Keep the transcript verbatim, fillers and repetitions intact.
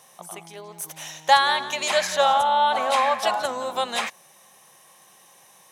Als ik je danke wieder schon, ich hab schon genug von dem